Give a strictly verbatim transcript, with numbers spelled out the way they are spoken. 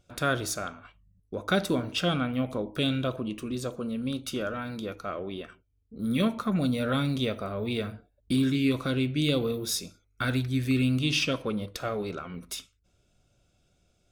hatari sana. Wakati wa mchana nyoka hupenda kujituliza kwenye miti ya rangi ya kahawia. Nyoka mwenye rangi ya kahawia iliyokaribia weusi alijiviringisha kwenye tawi la mti.